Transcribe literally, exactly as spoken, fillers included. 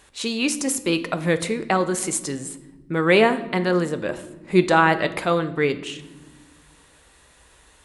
She used to speak of her two elder sisters, Maria and Elizabeth, who died at Cowan Bridge.